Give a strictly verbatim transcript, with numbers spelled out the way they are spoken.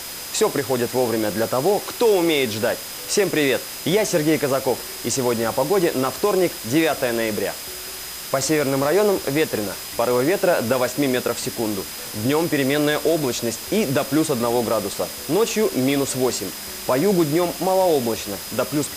Все приходит вовремя для того, кто умеет ждать. Всем привет! Я Сергей Казаков. И сегодня о погоде на вторник, девятое ноября. По северным районам ветрено. Порывы ветра до восьми метров в секунду. Днем переменная облачность и до плюс одного градуса. Ночью минус восемь. По югу днем малооблачно, до плюс